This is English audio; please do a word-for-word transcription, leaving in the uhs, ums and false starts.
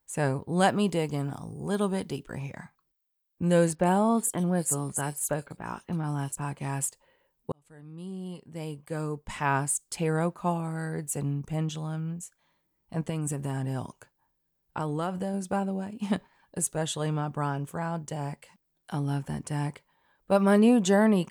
So let me dig in a little bit deeper here. Those bells and whistles I spoke about in my last podcast, well, for me, they go past tarot cards and pendulums and things of that ilk. I love those, by the way, especially my Brian Froud deck. I love that deck. But my new journey